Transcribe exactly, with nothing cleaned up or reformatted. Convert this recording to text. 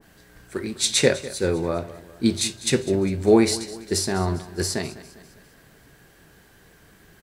for each chip, so uh, each chip will be voiced to sound the same.